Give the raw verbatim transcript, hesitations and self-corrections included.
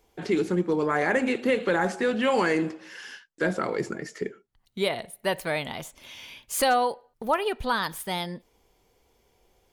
Some people were like, I didn't get picked, but I still joined. That's always nice too. Yes, that's very nice. So what are your plans then?